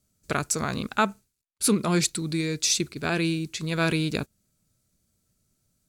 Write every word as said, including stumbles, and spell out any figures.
spracovaním. A sú mnohé štúdie, či štípky variť, či nevariť. A